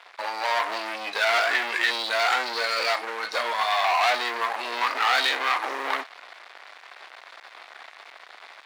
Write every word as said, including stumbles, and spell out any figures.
الله من داء إلا أنزل له دواء علمه من علمه